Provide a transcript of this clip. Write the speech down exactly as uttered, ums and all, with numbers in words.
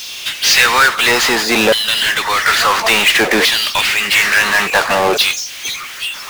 Savoy Place is the London headquarters of the Institution of Engineering and Technology.